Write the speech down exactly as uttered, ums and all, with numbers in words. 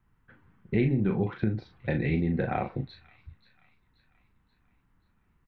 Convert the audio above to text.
Eén in de ochtend en één in de avond.